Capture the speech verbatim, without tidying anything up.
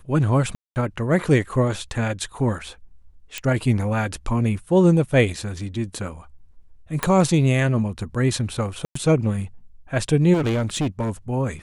One horseman shot directly across Tad's course, striking the lad's pony full in the face as he did so, and causing the animal to brace himself so suddenly as to nearly unseat both boys.